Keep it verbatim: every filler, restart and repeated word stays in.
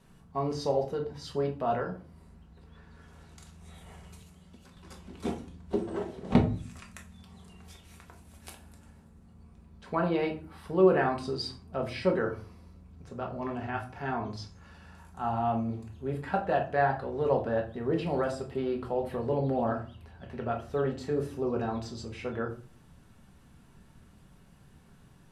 unsalted sweet butter, twenty-eight fluid ounces of sugar. It's about one and a half pounds. Um, we've cut that back a little bit. The original recipe called for a little more. I think about thirty-two fluid ounces of sugar.